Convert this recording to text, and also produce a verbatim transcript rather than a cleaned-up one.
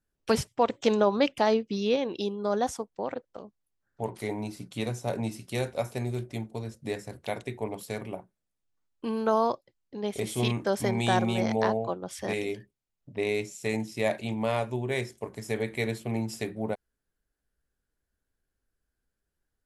Pues porque no me cae bien y no la soporto. Porque ni siquiera, sa- ni siquiera has tenido el tiempo de, de acercarte y conocerla. No Es un necesito sentarme a mínimo conocerla. de, de esencia y madurez, porque se ve que eres una insegura.